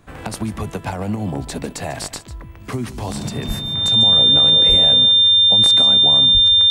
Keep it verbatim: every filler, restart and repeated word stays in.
As we put the paranormal to the test. Proof positive, tomorrow nine p m on Sky One.